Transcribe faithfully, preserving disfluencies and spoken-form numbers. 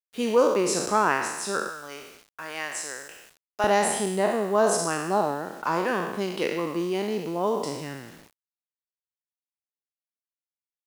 "He will be surprised, certainly," I answered. "But as he never was my lover, I don't think it will be any blow to him."